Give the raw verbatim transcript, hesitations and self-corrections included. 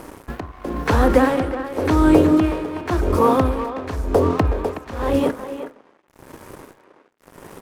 Подай мой мне покой.